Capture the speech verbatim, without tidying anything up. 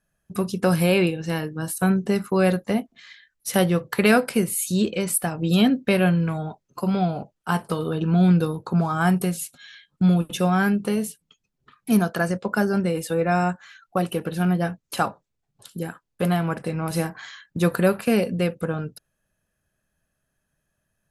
un poquito heavy, o sea, es bastante fuerte. O sea, yo creo que sí está bien, pero no como a todo el mundo, como antes, mucho antes, en otras épocas donde eso era cualquier persona ya, chao, ya, pena de muerte, no, o sea, yo creo que de pronto